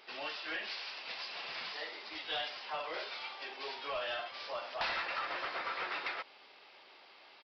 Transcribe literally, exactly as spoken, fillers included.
moisture. Okay, if you don't cover it, it will dry out quite fast.